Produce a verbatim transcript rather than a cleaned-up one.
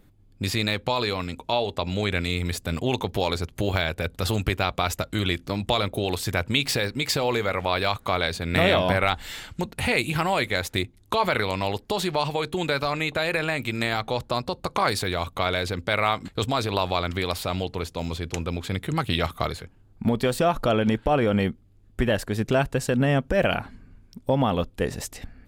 niin siinä ei paljon niin kuin auta muiden ihmisten ulkopuoliset puheet, että sun pitää päästä yli. On paljon kuullut sitä, että miksei, miksei Oliver vaan jahkailee sen Nean no perään. Mutta hei, ihan oikeasti, kaverilla on ollut tosi vahvoja tunteita, on niitä edelleenkin Neaa kohtaan. Totta kai se jahkailee sen perään. Jos mä olisin lavailen villassa ja mulla tulisi tommosia tuntemuksia, niin kyllä mäkin jahkailisin. Mutta jos jahkailee niin paljon, niin pitäisikö sitten lähteä sen Nean perään oma-aloitteisesti?